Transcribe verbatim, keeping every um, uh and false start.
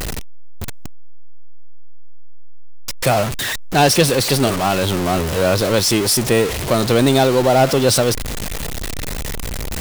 Claro. Nah, es que es, es que es normal, es normal. A ver, si, si te, cuando te venden algo barato ya sabes